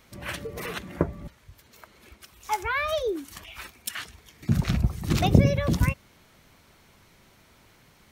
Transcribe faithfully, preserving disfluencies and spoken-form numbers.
Alright. Make sure you don't break.